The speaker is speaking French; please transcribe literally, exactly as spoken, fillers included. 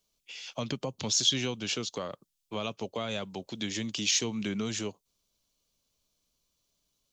On ne peut pas penser ce genre de choses, quoi. Voilà pourquoi il y a beaucoup de jeunes qui chôment de nos jours.